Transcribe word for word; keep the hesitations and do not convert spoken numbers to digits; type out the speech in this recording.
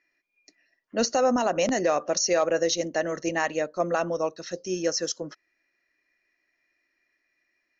No estava malament allò per ser obra de gent tan ordinària com l'amo del cafetí i els seus companys.